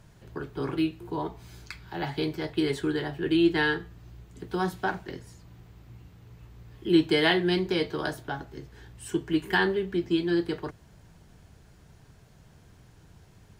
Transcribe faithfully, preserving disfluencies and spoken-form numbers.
Puerto Rico, a la gente aquí del sur de la Florida, de todas partes, literalmente de todas partes, suplicando y pidiendo de que por